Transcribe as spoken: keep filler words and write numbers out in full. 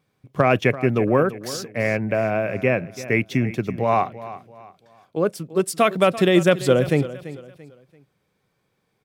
project in the works. And uh, again, stay tuned to the blog. Well, let's let's talk about today's episode. I think